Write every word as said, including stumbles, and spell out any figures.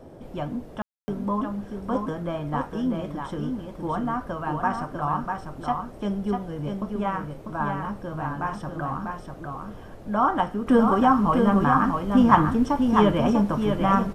dẫn trong chương bốn với tựa đề là ý nghĩa thực sự của lá cờ vàng ba sọc đỏ, sách Chân dung người Việt quốc gia và lá cờ vàng ba sọc đỏ. Đó là chủ trương của Giáo hội La Mã thi hành chính sách chia rẽ dân tộc Việt Nam